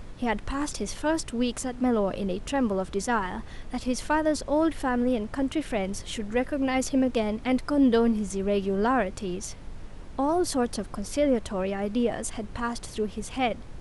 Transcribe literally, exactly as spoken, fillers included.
He had passed his first weeks at Mellor in a tremble of desire that his father's old family and country friends should recognize him again and condone his irregularities. All sorts of conciliatory ideas had passed through his head,